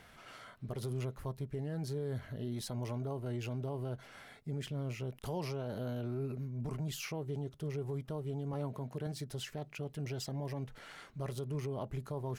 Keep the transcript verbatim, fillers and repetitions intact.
bardzo duże kwoty pieniędzy i samorządowe, i rządowe. I myślę, że to, że burmistrzowie, niektórzy wójtowie nie mają konkurencji, to świadczy o tym, że samorząd bardzo dużo aplikował